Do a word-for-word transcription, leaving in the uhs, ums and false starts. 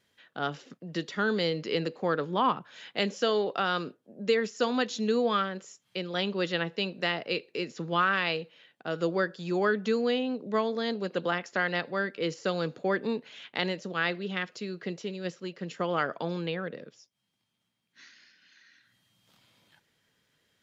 uh, f- determined in the court of law. And so um, there's so much nuance in language, and I think that it, it's why uh, the work you're doing, Roland, with the Black Star Network is so important, and it's why we have to continuously control our own narratives.